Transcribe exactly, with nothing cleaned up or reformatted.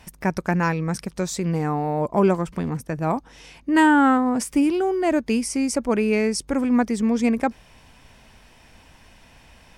κάτω κανάλι μας, και αυτός είναι ο, ο λόγος που είμαστε εδώ, να στείλουν ερωτήσεις, απορίες, προβληματισμούς γενικά.